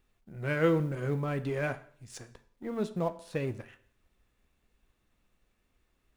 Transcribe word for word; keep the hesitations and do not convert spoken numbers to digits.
"No, no, my dear," he said. "You must not say that.